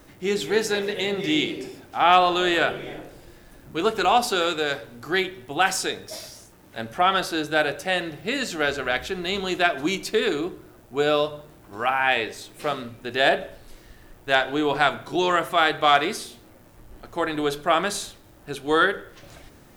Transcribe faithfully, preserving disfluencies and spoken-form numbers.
He is risen indeed. Hallelujah. We looked at also the great blessings and promises that attend his resurrection, namely that we too will rise from the dead, that we will have glorified bodies according to his promise, his word.